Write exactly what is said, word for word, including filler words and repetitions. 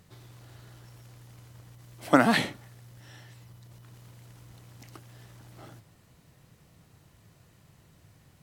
When I